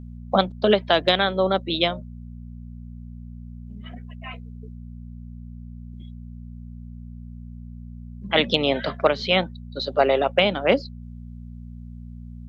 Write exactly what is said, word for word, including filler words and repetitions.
¿Cuánto le estás ganando a una pilla? Al quinientos por ciento. Entonces vale la pena, ¿ves?